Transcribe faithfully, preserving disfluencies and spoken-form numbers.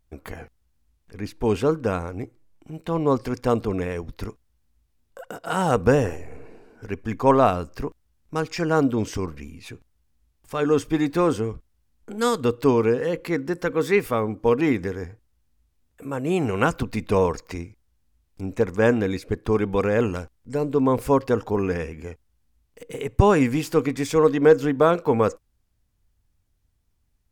Anche, rispose Aldani in tono altrettanto neutro. Ah, beh, replicò l'altro, malcelando un sorriso. Fai lo spiritoso? No, dottore, è che detta così fa un po' ridere. Ma Nin non ha tutti i torti, intervenne l'ispettore Borella, dando manforte al collega. E poi, visto che ci sono di mezzo i bancomat...